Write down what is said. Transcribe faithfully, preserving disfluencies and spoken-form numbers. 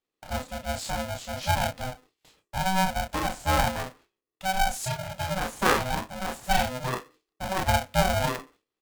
Você deixando sujeito a uma persona que é sempre de uma forma, uma forma, uma leitura,